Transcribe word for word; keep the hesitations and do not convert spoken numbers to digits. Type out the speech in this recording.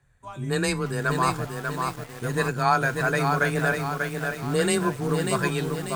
நினைவு தினமாக எதிர்கால தலைமுறையினர் நினைவு கூறும் வகையில்